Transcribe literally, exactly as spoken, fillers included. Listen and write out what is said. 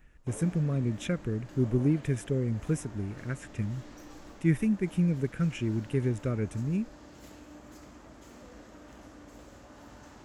The simple-minded shepherd, who believed his story implicitly, asked him, "Do you think the king of the country would give his daughter to me?"